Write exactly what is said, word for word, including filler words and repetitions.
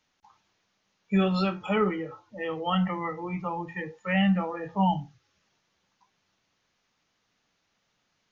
He was a pariah, a wanderer without a friend or a home.